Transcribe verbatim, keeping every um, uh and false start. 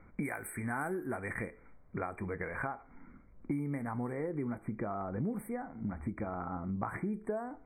Y al final la dejé, la tuve que dejar. Y me enamoré de una chica de Murcia, una chica bajita,